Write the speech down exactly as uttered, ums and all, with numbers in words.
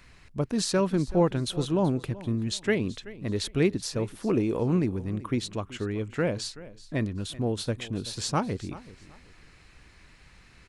But this self-importance was long kept in restraint, and displayed itself fully only with increased luxury of dress, and in a small section of society.